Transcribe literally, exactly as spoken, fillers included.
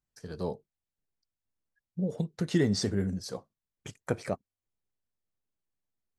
すけれど、もうほんと綺麗にしてくれるんですよ。ピッカピカ。